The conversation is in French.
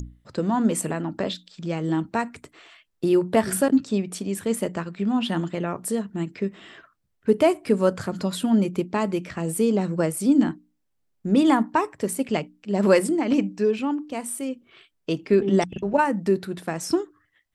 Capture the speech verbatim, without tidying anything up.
comportement, mais cela n'empêche qu'il y a l'impact. Et aux personnes qui utiliseraient cet argument, j'aimerais leur dire ben, que peut-être que votre intention n'était pas d'écraser la voisine, mais l'impact, c'est que la, la voisine a les deux jambes cassées et que la loi, de toute façon,